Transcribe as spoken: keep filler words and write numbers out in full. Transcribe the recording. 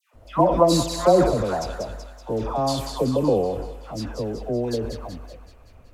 Not one spoke of the latter, or passed from the law until all is accomplished.